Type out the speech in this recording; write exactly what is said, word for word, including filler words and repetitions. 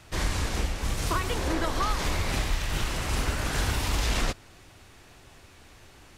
Fighting through the hall!